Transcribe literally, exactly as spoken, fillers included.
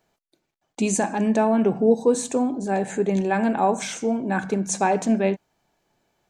Diese andauernde Hochrüstung sei für den langen Aufschwung nach dem Zweiten Weltkrieg